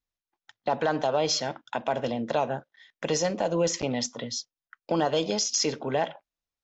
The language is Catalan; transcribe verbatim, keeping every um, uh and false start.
La planta baixa, a part de l'entrada, presenta dues finestres, una d'elles circular.